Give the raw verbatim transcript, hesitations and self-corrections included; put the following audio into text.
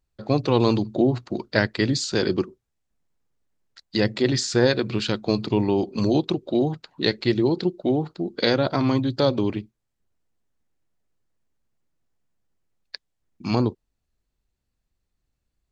Controlando o corpo é aquele cérebro. E aquele cérebro já controlou um outro corpo, e aquele outro corpo era a mãe do Itadori. Mano,